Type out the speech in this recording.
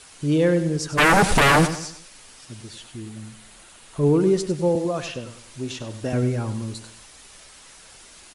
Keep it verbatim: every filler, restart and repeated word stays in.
Here in this holy place, said the student, holiest of all Russia, we shall bury our most